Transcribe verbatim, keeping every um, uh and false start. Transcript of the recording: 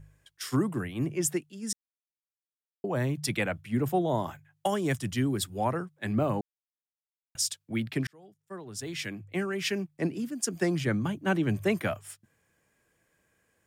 TruGreen is the easy way to get a beautiful lawn. All you have to do is water and mow, weed control, fertilization, aeration, and even some things you might not even think of.